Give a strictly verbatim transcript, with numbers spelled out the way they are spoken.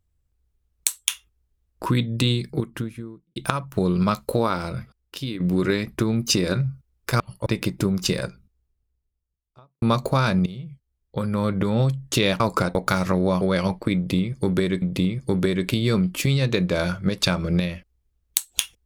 Kwidi otucu i apple makwar ki ibute tungcel ka tye ki tungcel. Makwar-ni onongo dong ocek okato woko weko kwidi obedo ki yomcwiny adada me camone.